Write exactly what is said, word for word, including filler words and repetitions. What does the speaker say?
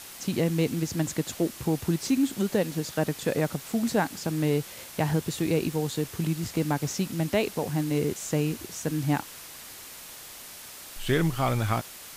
ti af mænd, hvis man skal tro på Politikens uddannelsesredaktør Jakob Fuglsang, som øh, jeg havde besøg af i vores politiske magasin Mandat, hvor han øh, sagde sådan her. Socialdemokraterne har